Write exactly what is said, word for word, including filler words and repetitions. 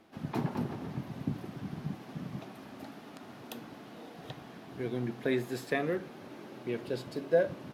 We're going to place the standard. We have tested that.